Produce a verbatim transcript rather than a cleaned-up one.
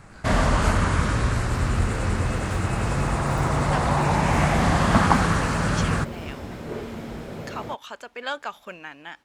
เขาบอกเขาจะไปเลิกกับคนนั้นน่ะ